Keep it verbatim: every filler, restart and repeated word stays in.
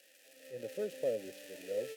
In the first part of this video,